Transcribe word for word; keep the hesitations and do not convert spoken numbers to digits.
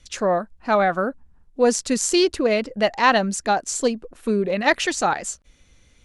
chore, however, was to see to it that Adams got sleep, food, and exercise.